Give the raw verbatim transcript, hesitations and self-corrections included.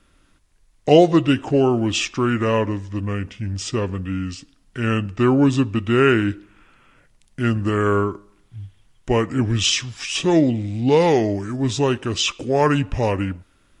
All the decor was straight out of the nineteen seventies, and there was a bidet in there, but it was so low. It was like a squatty potty.